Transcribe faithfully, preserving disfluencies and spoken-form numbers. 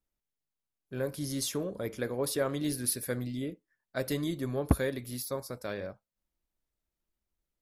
L'Inquisition, avec la grossière milice de ses familiers, atteignit de moins près l'existence intérieure.